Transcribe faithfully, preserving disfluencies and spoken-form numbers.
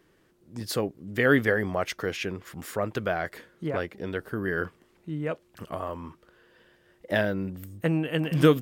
So very, very much Christian from front to back, yeah. like in their career. Yep. Um, and and and the